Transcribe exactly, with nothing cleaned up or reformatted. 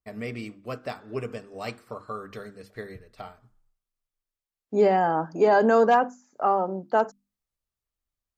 and maybe what that would have been like for her during this period of time. Yeah, yeah, no, that's um, that's